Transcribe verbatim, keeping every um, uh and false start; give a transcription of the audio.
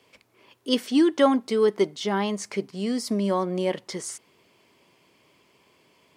If you don't do it, the Giants could use Mjolnir to